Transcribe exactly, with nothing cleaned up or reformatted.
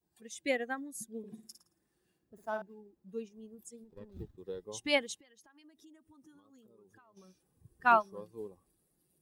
Para espera, dá-me um segundo. Passado dois minutos ainda. Espera, espera, está mesmo aqui na ponta da língua. Calma, calma.